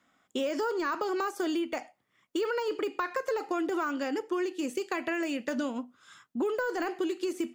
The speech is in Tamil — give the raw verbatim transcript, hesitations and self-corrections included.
ஏதோ ஞாபகமா சொல்லிட்ட, இவனை இப்படி பக்கத்துல கொண்டு வாங்கன்னு புலிகேசி கட்டளை இட்டதும் குண்டோதரன் புலிகேசி